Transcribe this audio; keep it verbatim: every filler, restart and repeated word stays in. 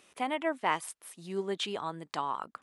Senator Vest's eulogy on the dog.